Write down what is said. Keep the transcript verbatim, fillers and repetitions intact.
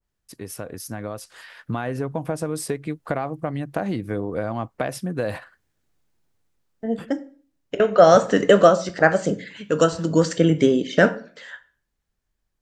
essa- esse negócio. Mas eu confesso a você que o cravo para mim é terrível, é uma péssima ideia. Eu gosto, eu gosto de cravo assim. Eu gosto do gosto que ele deixa.